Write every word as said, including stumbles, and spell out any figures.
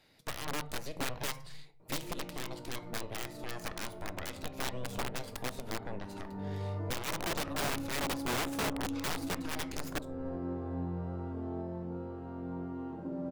Da sieht man erst, wie viele Kleinigkeiten beim Glasfaserausbau beachtet werden müssen und welche große Wirkung das hat. Wir haben unser überfallendes Müllfuhr und Hausverteilerkisten.